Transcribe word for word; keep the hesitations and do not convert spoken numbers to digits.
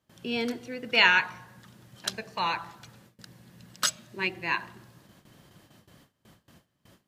in through the back of the clock like that.